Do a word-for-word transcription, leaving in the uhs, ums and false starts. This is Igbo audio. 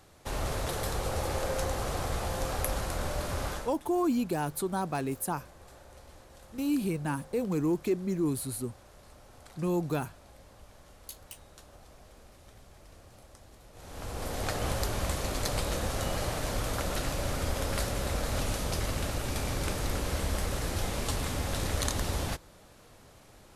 Oke oyi ga-atụ n'abalị taa n'ihi na enwere oke mmiri ozuzo n'oge a.